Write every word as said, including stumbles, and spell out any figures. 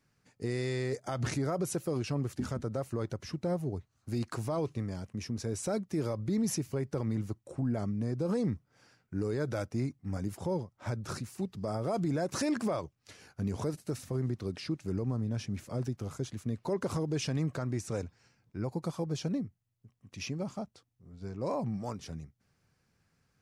הבחירה בספר הראשון בפתיחת הדף לא הייתה פשוטה עבורי, ועקבה אותי מעט, משום שהשגתי רבים מספרי תרמיל וכולם נהדרים. לא ידעתי מה לבחור. הדחיפות בערה בי להתחיל כבר. אני אוחזת את הספרים בהתרגשות ולא מאמינה שמפעל זה התרחש לפני כל כך הרבה שנים כאן בישראל. לא כל כך הרבה שנים. תשעים ואחת. זה לא המון שנים.